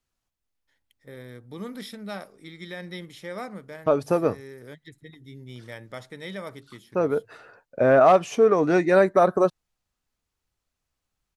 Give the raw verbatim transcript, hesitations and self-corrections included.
Ee, bunun dışında ilgilendiğin bir şey var mı? Tabii Ben e, tabii. önce seni dinleyeyim yani. Başka neyle vakit Tabii. geçiriyorsun? Ee, abi şöyle oluyor. Genellikle arkadaş